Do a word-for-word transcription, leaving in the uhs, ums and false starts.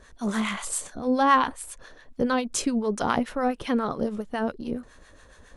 Alas, alas! Then I too will die, for I cannot live without you.